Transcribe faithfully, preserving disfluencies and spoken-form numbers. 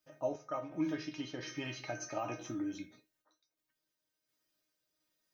Aufgaben unterschiedlicher Schwierigkeitsgrade zu lösen.